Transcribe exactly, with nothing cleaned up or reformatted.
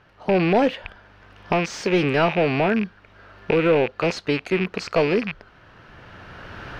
Håmar. Han svinga håmmaren og råka spikeren på skallen.